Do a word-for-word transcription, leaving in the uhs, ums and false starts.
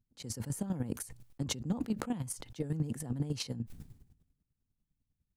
Chisophosarix, and should not be pressed during the examination.